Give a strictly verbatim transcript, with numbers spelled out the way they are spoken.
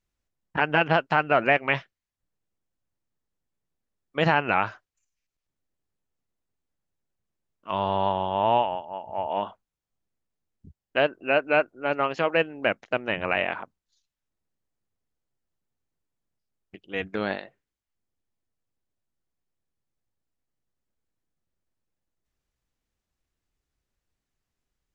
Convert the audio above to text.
ทันทันทันทันดอทแรกไหมไม่ทันเหรออ๋ออ๋ออ๋ออ๋อแล้วแล้วแล้วแล้วน้องชอบเล่นแบบตำแหน่งอะไรอะครับมิดเลนด้วย